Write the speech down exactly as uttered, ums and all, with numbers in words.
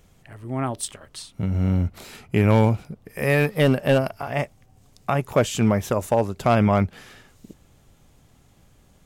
everyone else starts. Mm-hmm. You know, and and, and I I question myself all the time on